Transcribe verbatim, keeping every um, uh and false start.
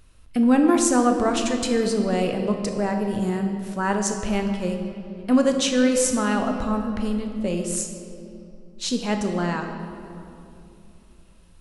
And when Marcella brushed her tears away and looked at Raggedy Ann, flat as a pancake, and with a cheery smile upon her painted face, she had to laugh.